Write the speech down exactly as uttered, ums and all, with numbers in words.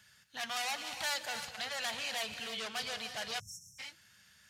La nueva lista de canciones de la gira incluyó mayoritariamente